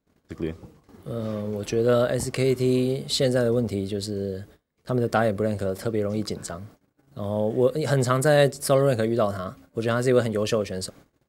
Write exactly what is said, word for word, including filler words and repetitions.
呃，我觉得 S K T 现在的问题就是他们的打野 Blank 特别容易紧张，然后我很常在 Solo Rank 遇到他，我觉得他是一位很优秀的选手，